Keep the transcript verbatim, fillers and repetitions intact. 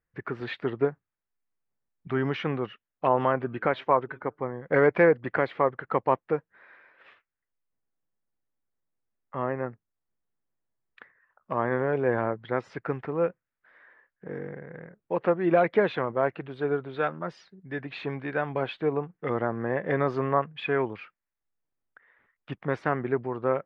kızıştırdı. Duymuşsundur. Almanya'da birkaç fabrika kapanıyor. Evet evet birkaç fabrika kapattı. Aynen. Aynen öyle ya. Biraz sıkıntılı. Ee, o tabii ileriki aşama. Belki düzelir düzelmez. Dedik şimdiden başlayalım öğrenmeye. En azından şey olur. Gitmesen bile burada